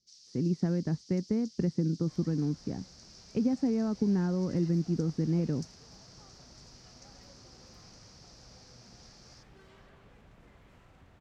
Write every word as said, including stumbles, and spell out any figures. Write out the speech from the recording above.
Elizabeth Astete presentó su renuncia. Ella se había vacunado el veintidós de enero.